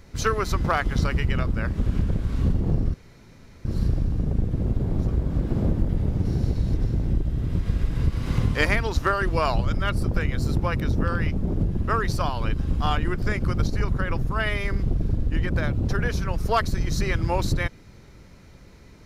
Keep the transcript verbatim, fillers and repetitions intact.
I'm sure with some practice I could get up there. It handles very well, and that's the thing, is this bike is very, very solid. Uh, you would think with a steel cradle frame, you get that traditional flex that you see in most standard